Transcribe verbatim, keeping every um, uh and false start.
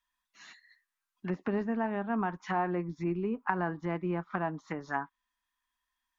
Després de la guerra marxà a l'exili a l'Algèria francesa.